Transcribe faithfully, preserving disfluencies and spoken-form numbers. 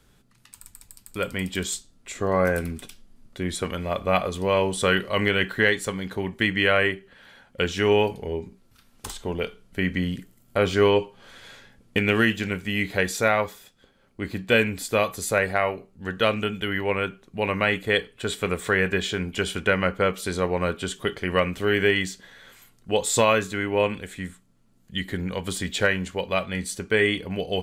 let me just try and do something like that as well. So I'm going to create something called V B A Azure, or let's call it V B Azure, in the region of the U K South. We could then start to say how redundant do we want to want to make it, just for the free edition, just for demo purposes. I want to just quickly run through these. What size do we want? If you've, you can obviously change what that needs to be, and what